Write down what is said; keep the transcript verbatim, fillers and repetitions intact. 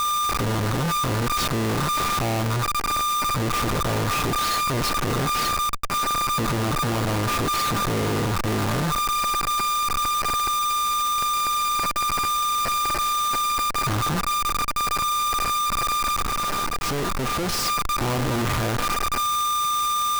Remember, we need to farm each of our ships as pirates. We do not want our ships to go haywire. Okay. So the first one we have